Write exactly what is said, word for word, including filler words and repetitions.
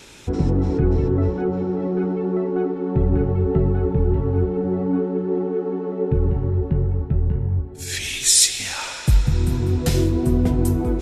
Fisia.